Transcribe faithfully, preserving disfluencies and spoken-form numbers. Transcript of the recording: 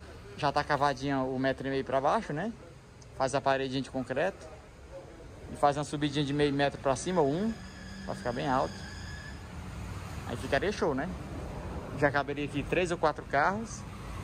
Já tá cavadinha um metro e meio pra baixo, né? Faz a paredinha de concreto. E faz uma subidinha de meio metro pra cima, ou um, pra ficar bem alto. Aí ficaria show, né? Já caberia aqui três ou quatro carros.